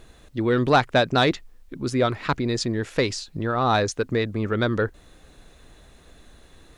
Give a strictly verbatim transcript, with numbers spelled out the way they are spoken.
You were in black that night. It was the unhappiness in your face and your eyes that made me remember.